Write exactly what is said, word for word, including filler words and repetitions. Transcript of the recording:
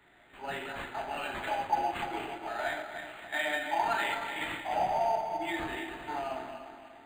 flavor. I want it to go old school, all right? And on it is all music from